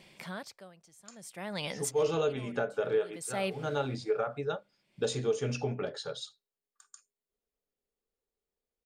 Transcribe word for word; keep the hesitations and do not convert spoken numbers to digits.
Suposa l'habilitat de realitzar una anàlisi ràpida de situacions complexes.